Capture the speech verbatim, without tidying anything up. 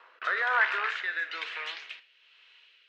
Oh, y'all like those shit that do, son?